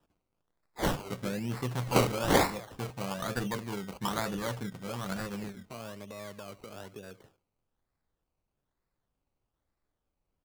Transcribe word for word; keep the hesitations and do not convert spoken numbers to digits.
فاهمني صفة خالص بقى، يعني صفة عادل برضه بسمع لها دلوقتي، انت فاهم، اغانيها جميلة. اه انا بقى بعشق عادي عادي.